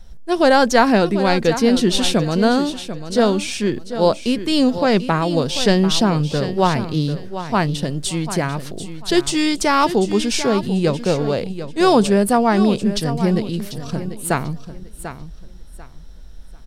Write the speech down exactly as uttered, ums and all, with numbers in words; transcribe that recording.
那回到家还有另外一个坚持是什么呢？就是我一定会把我身上的外衣换成居家服。这居家服不是睡衣哦，各位，因为我觉得在外面一整天的衣服很脏。